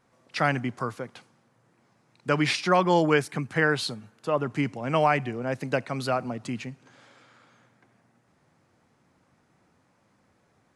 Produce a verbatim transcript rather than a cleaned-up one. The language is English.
trying to be perfect, that we struggle with comparison to other people. I know I do, and I think that comes out in my teaching.